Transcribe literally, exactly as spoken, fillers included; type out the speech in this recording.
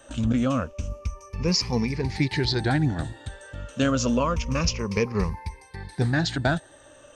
in the yard. This home even features a dining room. There is a large master bedroom. The master bath